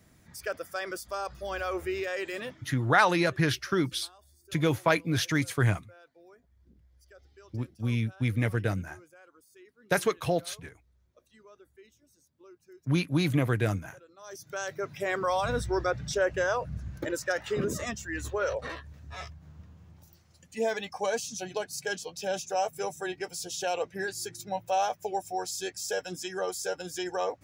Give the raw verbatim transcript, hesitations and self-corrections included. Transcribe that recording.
It's got the famous five point oh V eight in it. To rally up his troops to go fight in the streets for him. We, we, we've never done that. That's what cults do. We, we've never done that. A nice backup camera on it as we're about to check out. And it's got keyless entry as well. If you have any questions or you'd like to schedule a test drive, feel free to give us a shout up here at six one five, four four six, seven zero seven zero.